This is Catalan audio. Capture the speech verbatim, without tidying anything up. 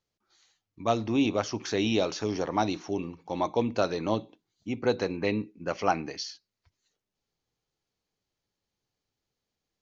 Balduí va succeir al seu germà difunt com a comte d'Hainaut i pretendent de Flandes.